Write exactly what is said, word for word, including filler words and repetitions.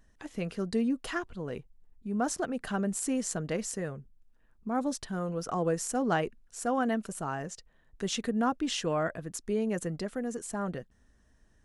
I think he'll do you capitally. You must let me come and see some day soon." Marvell's tone was always so light, so unemphasized, that she could not be sure of its being as indifferent as it sounded.